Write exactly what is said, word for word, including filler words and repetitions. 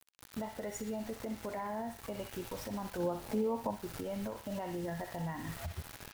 Las tres siguientes temporadas el equipo se mantuvo activo compitiendo en la liga catalana.